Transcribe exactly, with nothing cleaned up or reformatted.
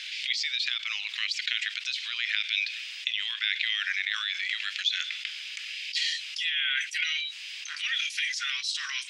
We see this happen all across the country, but this really happened in your backyard in an area that you represent. Yeah, you know, one of the things that I'll start off